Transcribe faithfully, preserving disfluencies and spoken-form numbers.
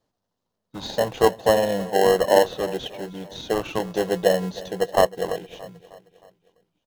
The Central Planning Board also distributes social dividends to the population.